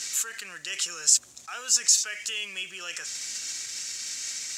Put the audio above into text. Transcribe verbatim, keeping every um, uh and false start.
freaking ridiculous. I was expecting maybe like a